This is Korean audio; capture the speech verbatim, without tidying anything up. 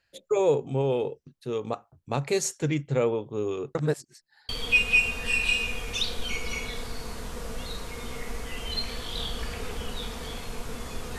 주로 뭐저 마켓 스트리트라고 그